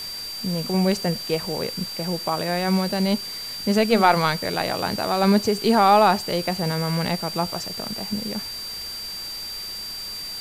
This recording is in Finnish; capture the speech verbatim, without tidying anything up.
niin kuin muistan, että kehu, kehu paljon ja muuta, niin, niin sekin varmaan kyllä jollain tavalla. Mutta siis ihan ala-asteikäisenä mä mun ekat lapaset on tehnyt jo.